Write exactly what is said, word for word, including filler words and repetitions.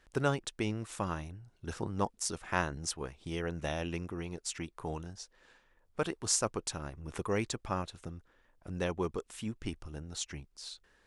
The night being fine, little knots of hands were here and there lingering at street corners, but it was supper time with the greater part of them, and there were but few people in the streets.